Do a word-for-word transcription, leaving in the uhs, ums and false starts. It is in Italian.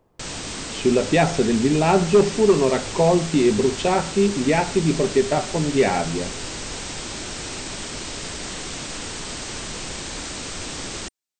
Sulla piazza del villaggio furono raccolti e bruciati gli atti di proprietà fondiaria.